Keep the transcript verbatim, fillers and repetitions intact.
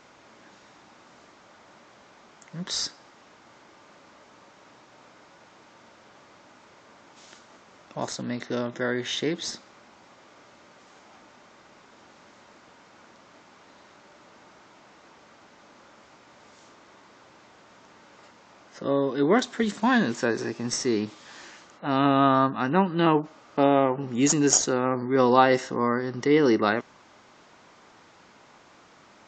Oops. Also make uh, various shapes. So it works pretty fine, as, as I can see. Um, I don't know uh, using this uh, real life or in daily life.